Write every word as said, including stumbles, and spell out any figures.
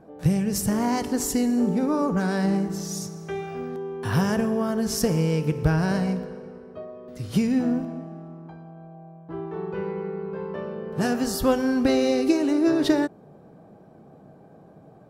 There is sadness in your eyes. I don't wanna say goodbye to you. Love is one big illusion.